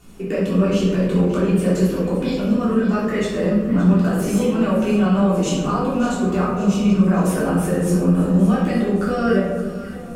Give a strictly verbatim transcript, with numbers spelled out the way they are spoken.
Pentru noi și pentru părinții acestor copii, numărul va crește mai mult ca sigur, nu ne oprim la nouăzeci și patru, n-aș putea acum și nici nu vreau să lansez un număr, pentru că